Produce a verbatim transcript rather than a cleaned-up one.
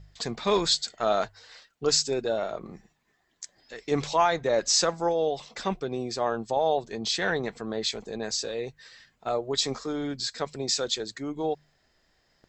Washington Post uh, listed, um, implied that several companies are involved in sharing information with the N S A, uh, which includes companies such as Google,